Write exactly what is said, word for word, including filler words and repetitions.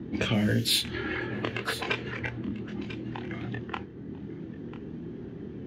cards.